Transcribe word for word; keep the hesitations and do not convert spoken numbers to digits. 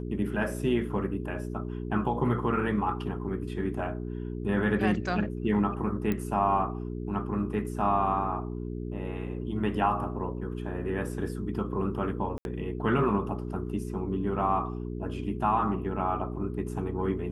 i riflessi fuori di testa. È un po' come correre in macchina, come dicevi te. Devi avere dei Certo. riflessi e una prontezza, una prontezza eh, immediata proprio, cioè devi essere subito pronto alle cose. E quello l'ho notato tantissimo, migliora l'agilità, migliora la prontezza nei movimenti.